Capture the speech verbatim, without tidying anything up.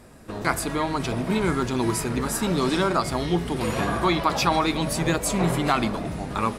Ragazzi, abbiamo mangiato i primi e mangiando questi antipastini, devo dire la verità, siamo molto contenti. Poi facciamo le considerazioni finali dopo. Allora,